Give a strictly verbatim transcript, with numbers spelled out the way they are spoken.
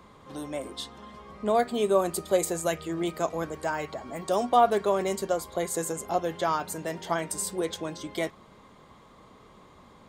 Blue Mage. Nor can you go into places like Eureka or the Diadem, and don't bother going into those places as other jobs and then trying to switch once you get